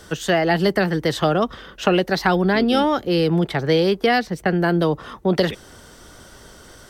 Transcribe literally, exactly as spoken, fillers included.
Pues, eh, las letras del Tesoro son letras a un año, eh, muchas de ellas están dando un tres